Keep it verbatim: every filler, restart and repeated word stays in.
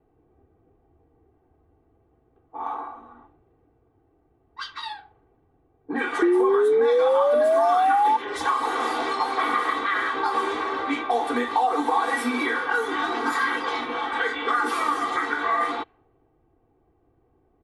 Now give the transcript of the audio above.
New Transformers Mega Optimus Prime! The ultimate Autobot is here!